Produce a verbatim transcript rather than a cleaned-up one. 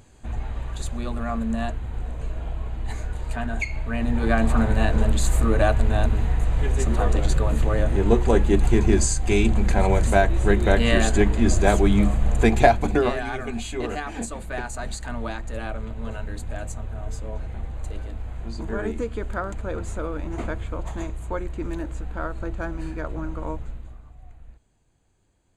Just wheeled around the net, kind of ran into a guy in front of the net, and then just threw it at the net. And sometimes they just go in for you. It looked like it hit his skate and kind of went back, right back yeah. to your stick. Is that what you think happened, or yeah, are you even sure? It happened so fast, I just kind of whacked it at him and went under his pad somehow, so I'll take it. It was a very Why do you think your power play was so ineffectual tonight? forty-two minutes of power play time and you got one goal.